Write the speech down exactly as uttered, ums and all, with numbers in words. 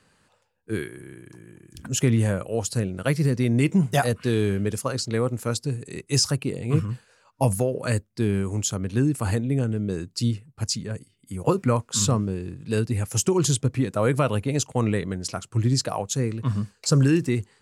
Øh, nu skal jeg lige have årstallene rigtigt her. Det er nitten, ja. at øh, Mette Frederiksen laver den første øh, S-regering, mm-hmm. og hvor at øh, hun som et led i forhandlingerne med de partier i, i Rød Blok, mm-hmm. som øh, lavede det her forståelsespapir, der jo ikke var et regeringsgrundlag, men en slags politisk aftale, mm-hmm. som led i det,